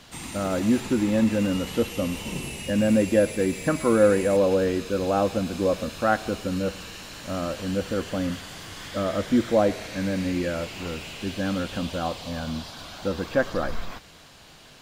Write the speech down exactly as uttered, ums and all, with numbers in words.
uh, used to the engine and the system, and then they get a temporary L O A that allows them to go up and practice in this uh, in this airplane uh, a few flights, and then the, uh, the examiner comes out and does a check ride.